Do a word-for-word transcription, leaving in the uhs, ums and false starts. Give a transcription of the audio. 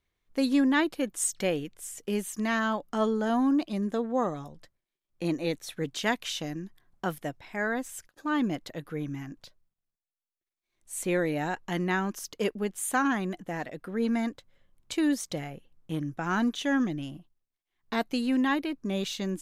The United States is now alone in the world in its rejection of the Paris Climate Agreement. Syria announced it would sign that agreement Tuesday in Bonn, Germany, at the United Nations